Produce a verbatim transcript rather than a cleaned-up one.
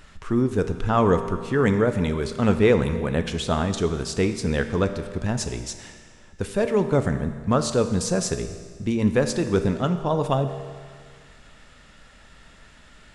prove that the power of procuring revenue is unavailing when exercised over the states in their collective capacities. The federal government must of necessity be invested with an unqualified